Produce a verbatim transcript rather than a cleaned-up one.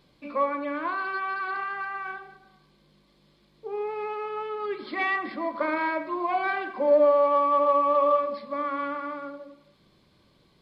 Коня усім шукав.